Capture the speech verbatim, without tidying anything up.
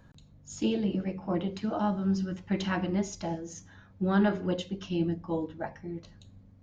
Seely recorded two albums with Protagonistas, one of which became a gold record.